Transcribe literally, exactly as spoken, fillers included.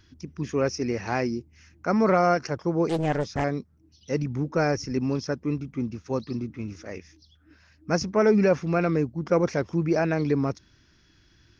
ke puso ya selehae ka mora tlhahlobo e nyarosang ya dibuka selemong sa twenty twenty-four twenty twenty-five. Masepala o ile a fumana maikutlo a bohlahlobi a nang le